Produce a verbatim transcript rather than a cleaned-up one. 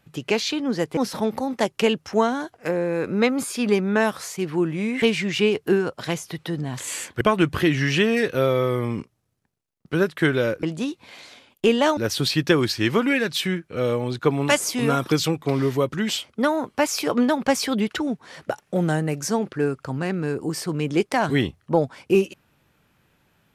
été caché, nous a-t-elle... On se rend compte à quel point, euh, même si les mœurs évoluent, les préjugés, eux, restent tenaces. Mais par de préjugés, euh, peut-être que la... Elle dit... Et là, on... La société a aussi évolué là-dessus. Euh, on, comme on, pas sûr. on a l'impression qu'on le voit plus. Non, pas sûr. Non, pas sûr du tout. Bah, on a un exemple quand même au sommet de l'État. Oui. Bon, et